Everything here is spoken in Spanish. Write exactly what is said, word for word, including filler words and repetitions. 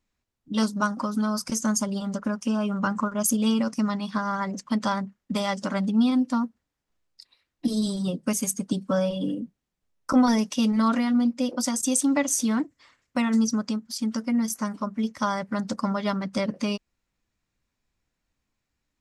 Los bancos nuevos que están saliendo, creo que hay un banco brasilero que maneja las cuentas de alto rendimiento y pues este tipo de, como de que no realmente, o sea, sí es inversión, pero al mismo tiempo siento que no es tan complicada de pronto como ya meterte